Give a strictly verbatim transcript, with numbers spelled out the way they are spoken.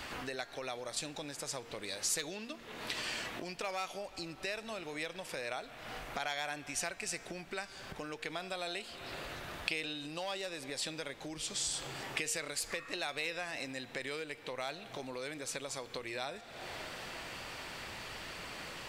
de la colaboración con estas autoridades. Segundo, un trabajo interno del gobierno federal para garantizar que se cumpla con lo que manda la ley, que no haya desviación de recursos, que se respete la veda en el periodo electoral, como lo deben de hacer las autoridades.